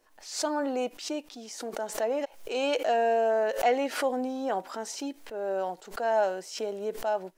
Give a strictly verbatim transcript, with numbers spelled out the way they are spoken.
sans les pieds qui sont installés. Et euh, elle est fournie en principe, euh, en tout cas euh, si elle n'y est pas, vous